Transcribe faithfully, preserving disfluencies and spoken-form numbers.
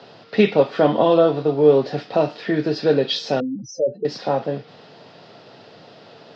People from all over the world have passed through this village, son, said his father.